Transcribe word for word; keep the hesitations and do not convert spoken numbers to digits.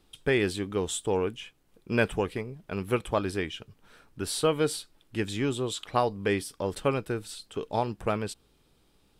pay-as-you-go storage, networking, and virtualization. This service gives users cloud-based alternatives to on-premise